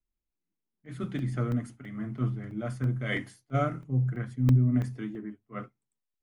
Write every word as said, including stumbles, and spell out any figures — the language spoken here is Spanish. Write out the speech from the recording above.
Es utilizado en experimentos de Laser Gate Star o creación de una estrella virtual.